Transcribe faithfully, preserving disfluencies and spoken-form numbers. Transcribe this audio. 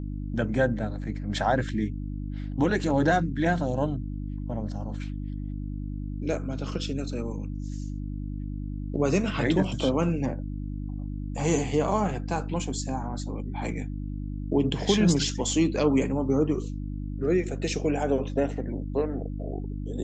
ده بجد على فكره، مش عارف ليه. بقول لك هو دهب ليها طيران ولا ما تعرفش؟ لا ما تاخدش انها طيران. وبعدين بعيده هتروح فشخ. طيران. هي هي اه هي بتاع اتناشر ساعة مثلا ولا حاجة. ماشي يا والدخول اسطى مش كتير. بسيط قوي، يعني هم بيقعدوا بيقعدوا يفتشوا كل حاجة وانت داخل، وفاهم و-